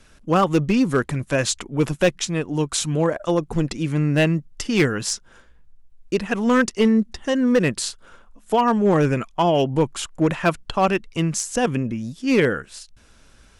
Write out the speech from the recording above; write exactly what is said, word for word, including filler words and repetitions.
while the beaver confessed with affectionate looks more eloquent even than tears. It had learnt in ten minutes far more than all books would have taught it in seventy years.